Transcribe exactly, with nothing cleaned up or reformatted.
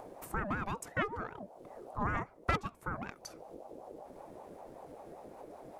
formatted timeline, or budget format.